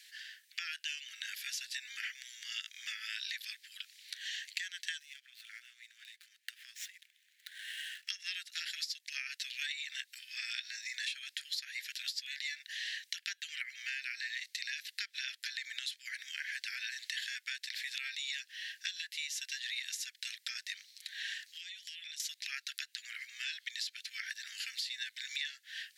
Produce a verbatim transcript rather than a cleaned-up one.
بعد منافسة محمومة مع ليفربول. كانت هذه أبرز العناوين وإليكم التفاصيل. أظهرت آخر استطلاعات الرأي والذي نشرته صحيفة أستراليان تقدم العمال على الائتلاف قبل أقل من أسبوع واحد على الانتخابات الفيدرالية التي ستجري السبت القادم. ويظهر الاستطلاع تقدم العمال بنسبة واحد وخمسين بالمئة